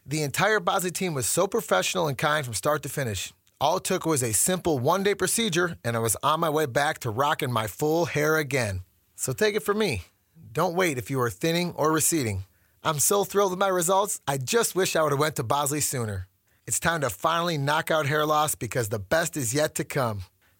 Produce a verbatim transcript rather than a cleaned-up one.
The entire Bosley team was so professional and kind from start to finish. All it took was a simple one-day procedure, and I was on my way back to rocking my full hair again. So take it from me. Don't wait if you are thinning or receding. I'm so thrilled with my results, I just wish I would have went to Bosley sooner. It's time to finally knock out hair loss because the best is yet to come.